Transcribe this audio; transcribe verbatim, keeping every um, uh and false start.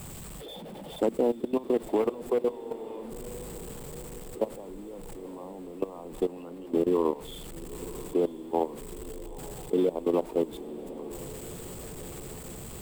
Exactamente no recuerdo, pero ya sabía que más o menos hace un año y medio que no peleando la prensa.